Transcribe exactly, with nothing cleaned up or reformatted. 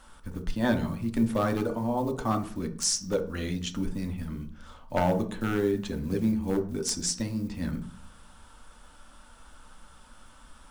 At the piano, he confided all the conflicts that raged within him, all the courage and living hope that sustained him.